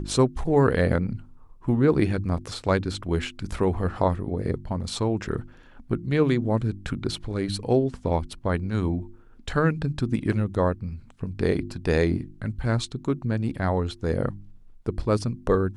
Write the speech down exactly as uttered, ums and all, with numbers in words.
So poor Anne, who really had not the slightest wish to throw her heart away upon a soldier, but merely wanted to displace old thoughts by new, turned into the inner garden from day to day and passed a good many hours there, the pleasant bird